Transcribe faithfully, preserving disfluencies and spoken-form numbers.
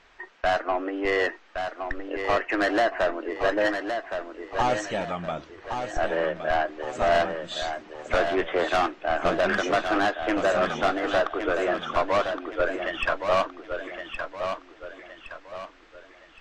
برنامه برنامه پارک ملت فرمودید. بله ملت فرمودید. عرض کردم بله. عرض کردم بله. رادیو تهران در حال در خدمتتون هستیم در آستانه برگزاری انتخابات، برگزاری انتخابات،